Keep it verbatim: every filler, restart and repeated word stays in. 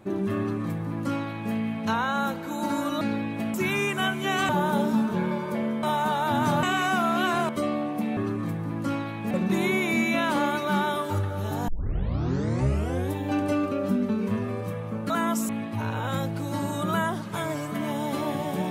Aku sinarnya dia lautan. Akulah airnya.